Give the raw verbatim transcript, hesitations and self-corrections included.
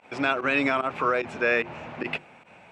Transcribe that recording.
It's not raining on our parade today because